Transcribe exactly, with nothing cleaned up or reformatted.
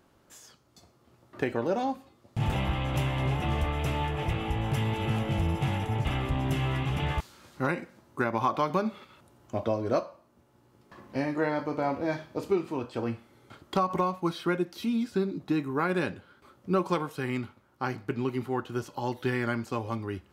Take our lid off. All right, grab a hot dog bun, hot dog it up, and grab about eh, a spoonful of chili. Top it off with shredded cheese and dig right in. No clever saying. I've been looking forward to this all day and I'm so hungry.